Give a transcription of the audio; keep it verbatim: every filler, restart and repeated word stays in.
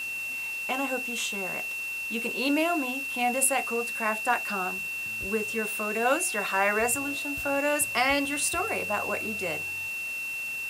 and I hope you share it. You can email me, Candace at cruelty craft dot com, with your photos, your high resolution photos, and your story about what you did.